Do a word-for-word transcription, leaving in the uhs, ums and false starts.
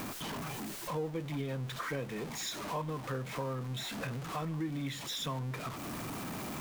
Over the end credits, Ono performs an unreleased song